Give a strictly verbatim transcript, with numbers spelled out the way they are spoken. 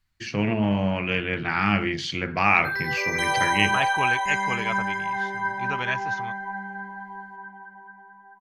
sono le, le navi, le barche, insomma, i Ma è, traghetti. colle- è collegata benissimo. Io da Venezia sono